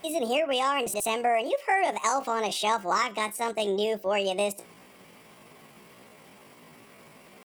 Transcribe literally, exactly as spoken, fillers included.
And here we are in December, and you've heard of Elf on a Shelf. Well, I've got something new for you this